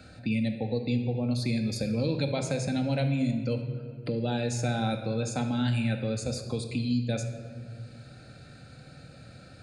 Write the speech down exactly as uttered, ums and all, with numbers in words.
tiene poco tiempo conociéndose, luego que pasa ese enamoramiento, toda esa, toda esa magia, todas esas cosquillitas